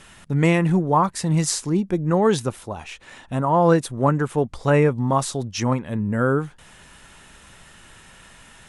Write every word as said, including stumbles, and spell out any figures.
The man who walks in his sleep ignores the flesh and all its wonderful play of muscle, joint, and nerve.